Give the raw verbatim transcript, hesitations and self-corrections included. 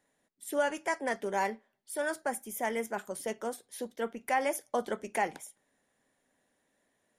Su hábitat natural son los pastizales bajos secos subtropicales o tropicales.